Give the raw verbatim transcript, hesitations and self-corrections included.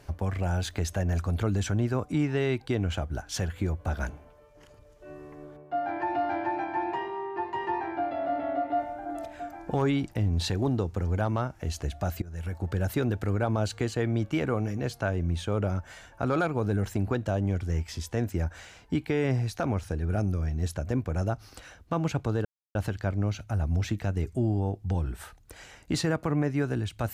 Porras, que está en el control de sonido, y de quien nos habla, Sergio Pagán. Hoy, en segundo programa, este espacio de recuperación de programas que se emitieron en esta emisora a lo largo de los cincuenta años de existencia y que estamos celebrando en esta temporada, vamos a poder acercarnos a la música de Hugo Wolf. Y será por medio del espacio